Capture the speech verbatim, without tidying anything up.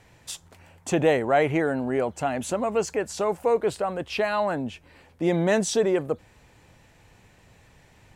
today, right here in real time. Some of us get so focused on the challenge, the immensity of the